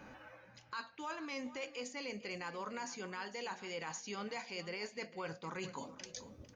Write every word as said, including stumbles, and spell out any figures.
Actualmente es el entrenador nacional de la Federación de Ajedrez de Puerto Rico.